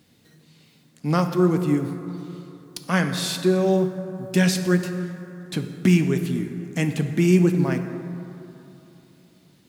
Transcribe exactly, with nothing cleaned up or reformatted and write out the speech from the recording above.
I'm not through with you. I am still desperate to be with you and to be with my